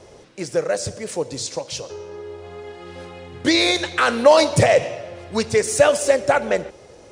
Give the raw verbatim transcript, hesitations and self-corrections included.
is the recipe for destruction. Being anointed with a self-centered mentality